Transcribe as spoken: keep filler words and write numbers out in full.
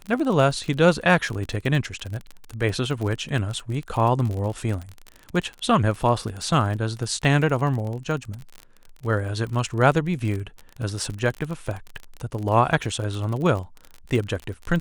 Nevertheless, he does actually take an interest in it, the basis of which in us we call the moral feeling, which some have falsely assigned as the standard of our moral judgment, whereas it must rather be viewed as the subjective effect that the law exercises on the will, the objective principle